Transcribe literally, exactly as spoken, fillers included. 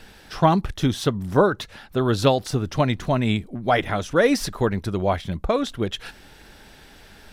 Trump to subvert the results of the twenty twenty White House race, according to the Washington Post, which